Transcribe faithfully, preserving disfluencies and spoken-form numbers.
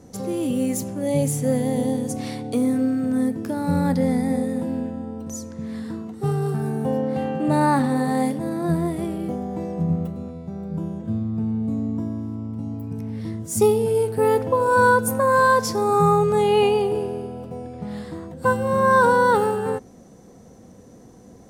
These places in the gardens of my life, secret worlds that only I